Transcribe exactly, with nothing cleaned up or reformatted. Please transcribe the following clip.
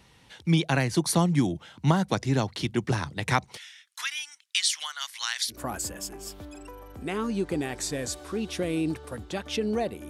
มีอะไรซุกซ่อนอยู่มากกว่าที่เราคิดหรือเปล่านะครับ Quitting is one of life's processes. Now you can access pre-trained, production-ready